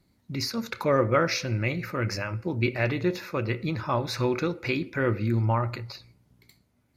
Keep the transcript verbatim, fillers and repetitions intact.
The softcore version may, for example, be edited for the in-house hotel pay-per-view market.